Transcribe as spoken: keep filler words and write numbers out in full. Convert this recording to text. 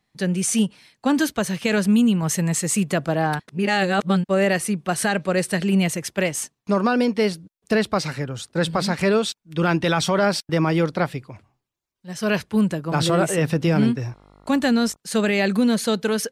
Washington, D C ¿Cuántos pasajeros mínimos se necesita para poder así pasar por estas líneas express? Normalmente es tres pasajeros. Tres uh-huh. pasajeros durante las horas de mayor tráfico. Las horas punta, como las le horas, dicen. Efectivamente. Uh-huh. Cuéntanos sobre algunos otros